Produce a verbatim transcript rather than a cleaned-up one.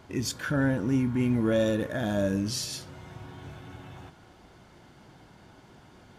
is currently being read as